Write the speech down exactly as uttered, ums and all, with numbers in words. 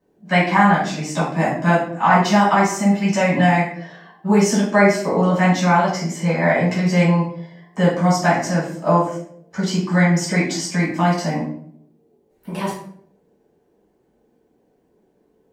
they can actually stop it, but I, ju- I simply don't know. We're sort of braced for all eventualities here, including the prospect of, of pretty grim street-to-street fighting. And Kath?